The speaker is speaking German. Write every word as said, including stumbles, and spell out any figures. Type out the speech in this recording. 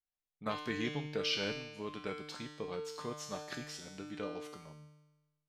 Nach Behebung der Schäden wurde der Betrieb bereits kurz nach Kriegsende wieder aufgenommen.